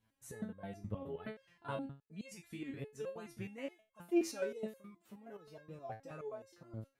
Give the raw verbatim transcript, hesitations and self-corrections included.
sound amazing, by the way. Um, music for you, has it always been there? I think so, yeah. From, from when I was younger, like, Dad always kind of